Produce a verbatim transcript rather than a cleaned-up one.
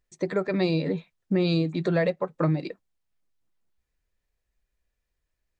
Este creo que me, me titularé por promedio.